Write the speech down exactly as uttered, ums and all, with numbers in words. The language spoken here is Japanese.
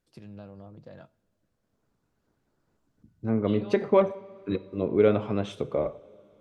来てるんだろうなみたいな。なんかめっちゃ詳しい、その裏の話とか。